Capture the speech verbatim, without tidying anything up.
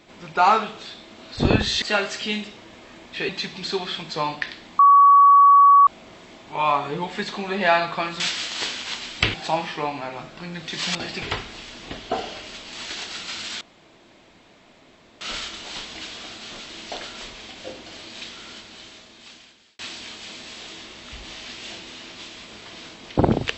Der David, so ist ich als Kind, ich ein Typen sowas von zusammen. Boah, ich hoffe, jetzt kommt er her und kann so zusammenschlagen, Alter. Bringt den Typen richtig.